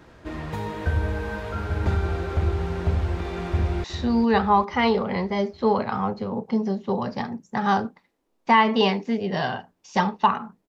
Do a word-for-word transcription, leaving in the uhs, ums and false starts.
书，然后看有人在做，然后就跟着做这样子，然后加一点自己的想法。